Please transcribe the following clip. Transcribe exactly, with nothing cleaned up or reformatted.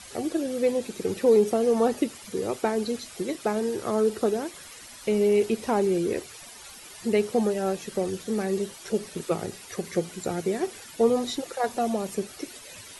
Ama tabii bu benim fikrim. Çoğu insan romantik buluyor. Bence hiç değil. Ben Avrupa'da e, İtalya'yı, Como'ya aşık olmuştum. Bence çok güzel. Çok çok güzel bir yer. Onun dışında Prag'dan bahsettik.